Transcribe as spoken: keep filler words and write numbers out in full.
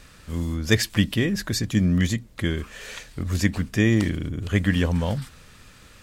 vous expliquer? Est-ce que c'est une musique que vous écoutez régulièrement?